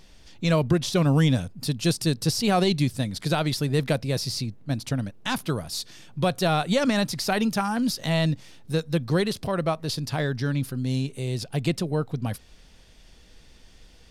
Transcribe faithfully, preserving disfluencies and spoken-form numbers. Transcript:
you know, Bridgestone Arena to just to, to see how they do things. Because obviously they've got the S E C men's tournament after us. But uh, yeah, man, it's exciting times. And the, the greatest part about this entire journey for me is I get to work with my